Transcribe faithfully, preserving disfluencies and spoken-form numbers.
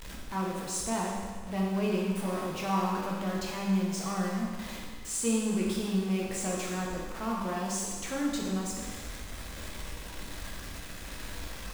out of respect, been waiting for a jog of D'Artagnan's arm. Seeing the king make such rapid progress, turned to the musket.